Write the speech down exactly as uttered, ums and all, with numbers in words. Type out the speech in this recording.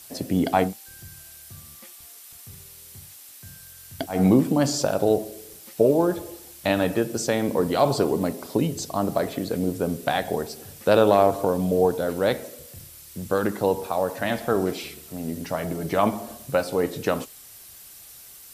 to be I, I moved my saddle forward, and I did the same or the opposite with my cleats on the bike shoes. I moved them backwards. That allowed for a more direct vertical power transfer, which, I mean, you can try and do a jump. The best way to jump